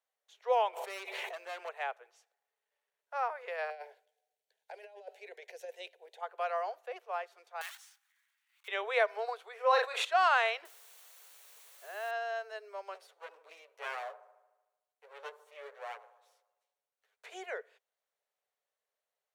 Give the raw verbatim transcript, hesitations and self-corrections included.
Strong faith, and then what happens? Oh, yeah. I mean, I love Peter because I think we talk about our own faith life sometimes. You know, we have moments we feel like we shine, and then moments when we doubt, and we let fear drive us. Peter,